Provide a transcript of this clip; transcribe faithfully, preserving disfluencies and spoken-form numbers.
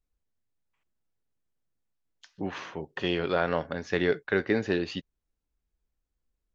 Uf, ok, o sea, no, en serio, creo que en serio sí.